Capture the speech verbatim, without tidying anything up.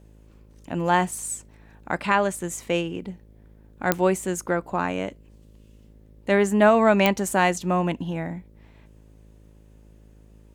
Unless our calluses fade, our voices grow quiet. There is no romanticized moment here.